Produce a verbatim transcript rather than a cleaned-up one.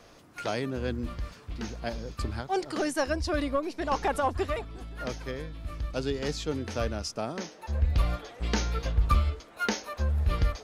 kleineren, die äh, zum Herzen. Und größeren, Entschuldigung, ich bin auch ganz aufgeregt. Okay, also er ist schon ein kleiner Star.